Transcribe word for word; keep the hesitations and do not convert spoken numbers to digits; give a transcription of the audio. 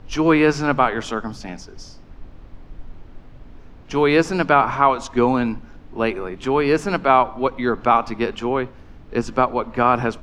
Joy isn't about your circumstances. Joy isn't about how it's going lately. Joy isn't about what you're about to get. Joy is about what God has